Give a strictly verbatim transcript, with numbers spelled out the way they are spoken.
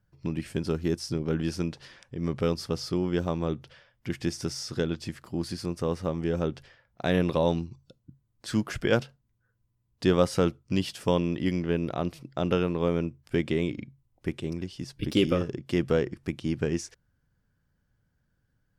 Und ich finde es auch jetzt nur, weil wir sind immer, bei uns was so, wir haben halt, durch das das relativ groß ist, unser Haus, haben wir halt einen Raum zugesperrt, der was halt nicht von irgendwelchen an, anderen Räumen begäng, begänglich ist, begehbar. Begehbar, begehbar ist.